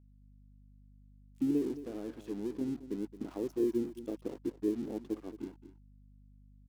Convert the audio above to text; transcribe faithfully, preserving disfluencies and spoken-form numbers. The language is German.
Viele österreichische Medien benutzen Hausregeln statt der offiziellen Orthographie.